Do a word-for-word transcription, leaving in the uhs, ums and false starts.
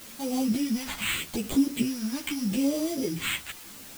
And I do this to keep you looking good and